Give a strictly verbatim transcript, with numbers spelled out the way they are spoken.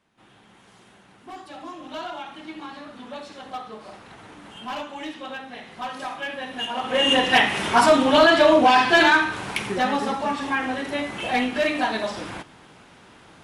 मग जेव्हा मुलाला वाटतं की माझ्यावर दुर्लक्ष करतात लोक, मला कोणीच बघत नाही, मला चॉकलेट देत नाही, मला प्रेम देत नाही, असं मुलाला जेव्हा वाटतं ना तेव्हा सबकॉन्शियस माइंड मध्ये ते अँकरिंग झालेलं असतं.